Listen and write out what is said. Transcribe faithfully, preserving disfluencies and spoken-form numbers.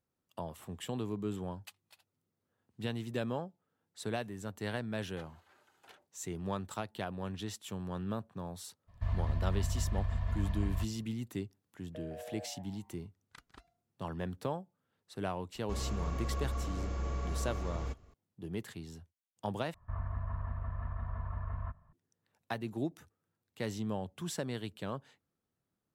en fonction de vos besoins. Bien évidemment, cela a des intérêts majeurs. C'est moins de tracas, moins de gestion, moins de maintenance, moins d'investissement, plus de visibilité, plus de flexibilité. Dans le même temps, cela requiert aussi moins d'expertise, de savoir, de maîtrise. En bref, à des groupes quasiment tous américains